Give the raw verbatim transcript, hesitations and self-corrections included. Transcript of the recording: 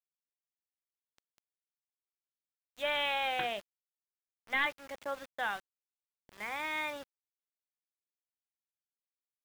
Yay! Now I can control the dog. Man.